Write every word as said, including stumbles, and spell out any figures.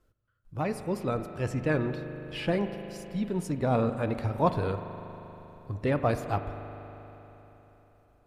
Weißrusslands Präsident schenkt Steven Seagal eine Karotte und der beißt ab.